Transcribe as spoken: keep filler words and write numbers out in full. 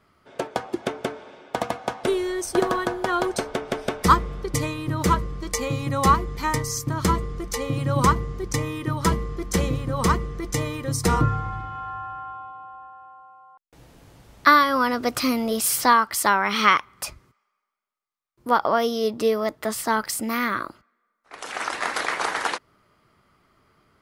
Here's your note. Hot potato, hot potato, I passed the hot potato, hot potato, hot potato, hot potato, stop. I want to pretend these socks are a hat. What will you do with the socks now?